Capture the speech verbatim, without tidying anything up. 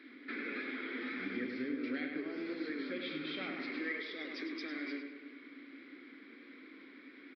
I guess they were rapid succession shots. Girl shot two times.